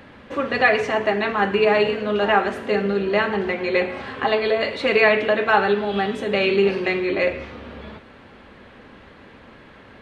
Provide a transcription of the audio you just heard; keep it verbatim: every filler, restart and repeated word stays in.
food കഴിച്ചാൽ തന്നെ മതിയായി എന്നുള്ളൊരു അവസ്ഥയൊന്നും ഇല്ല എന്നുണ്ടെങ്കിൽ, അല്ലെങ്കിൽ ശരിയായിട്ടുള്ളൊരു ബവൽ മൂവ്മെന്റ്സ് ഡെയിലി ഉണ്ടെങ്കിൽ